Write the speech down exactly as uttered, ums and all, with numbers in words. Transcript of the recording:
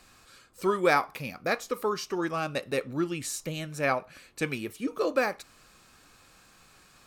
throughout camp. That's the first storyline that, that really stands out to me. If you go back to